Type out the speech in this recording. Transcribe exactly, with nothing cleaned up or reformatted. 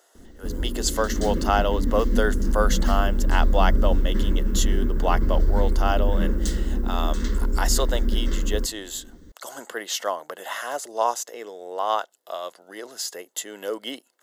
It was Mika's first world title. It was both their first times at black belt making it to the black belt world title. And um, I still think Gi Jiu-Jitsu's going pretty strong, but it has lost a lot of real estate to no gi.